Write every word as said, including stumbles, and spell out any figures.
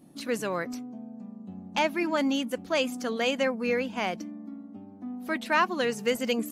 Resort. Everyone needs a place to lay their weary head. For travelers visiting